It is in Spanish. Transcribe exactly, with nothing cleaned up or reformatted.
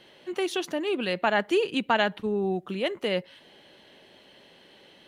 y sostenible para ti y para tu cliente.